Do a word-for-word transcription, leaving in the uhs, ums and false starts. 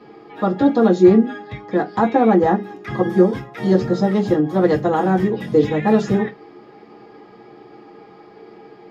Per tota la gent que ha treballat, com jo, i els que segueixen treballant a la ràdio des de casa seu,